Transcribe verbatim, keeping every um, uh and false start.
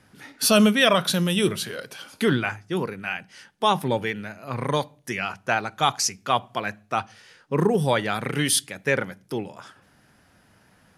Saimme vieraksemme jyrsijöitä. Kyllä, juuri näin. Pavlovin rottia täällä kaksi kappaletta. Ruho ja Ryskä, tervetuloa.